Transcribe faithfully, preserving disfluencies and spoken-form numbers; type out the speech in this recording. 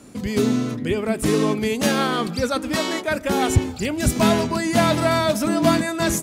Бил, превратил он меня в безответный каркас, и мне с палубы ядра взрывали на